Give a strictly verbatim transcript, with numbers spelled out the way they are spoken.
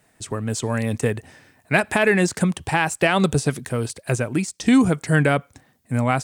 were misoriented. And that pattern has come to pass down the Pacific coast as at least two have turned up in the last